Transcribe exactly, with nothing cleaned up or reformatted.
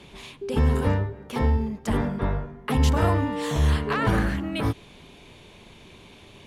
den Rücken, dann ein Sprung. Ach, nicht.